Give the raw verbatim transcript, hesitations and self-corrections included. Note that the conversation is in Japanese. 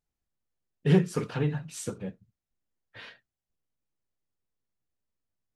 え、それ足りないですよね。